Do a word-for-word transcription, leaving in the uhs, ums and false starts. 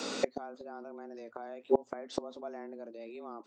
ख्याल से जहाँ तक मैंने देखा है कि वो फ्लाइट सुबह सुबह लैंड कर जाएगी वहाँ।